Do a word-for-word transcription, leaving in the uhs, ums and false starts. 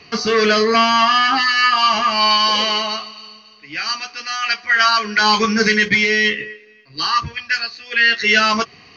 റസൂലല്ലാഹ് ഖിയാമത്ത് നാൾ എപ്പോഴാ ഉണ്ടാകുന്നത് നബിയേ? അല്ലാഹുവിന്റെ റസൂലേ, ഖിയാമത്ത്